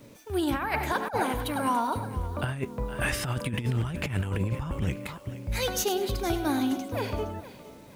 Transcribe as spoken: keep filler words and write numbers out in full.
We are a couple after all. I I thought you didn't like handouting in public. I changed my mind.